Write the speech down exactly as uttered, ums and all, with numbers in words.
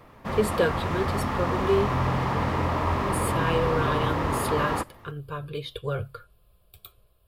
This document is probably Sir Ryan's last unpublished work.